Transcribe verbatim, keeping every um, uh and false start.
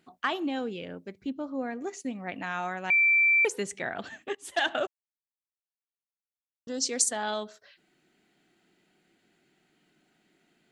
I know you, but people who are listening right now are like, who's this girl? So introduce yourself.